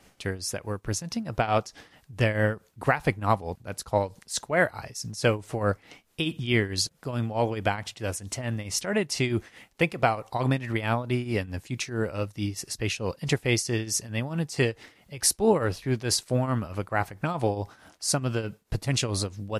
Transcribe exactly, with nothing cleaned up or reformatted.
that were presenting about their graphic novel that's called Square Eyes. And so for eight years, going all the way back to two thousand ten, they started to think about augmented reality and the future of these spatial interfaces. And they wanted to explore through this form of a graphic novel some of the potentials of what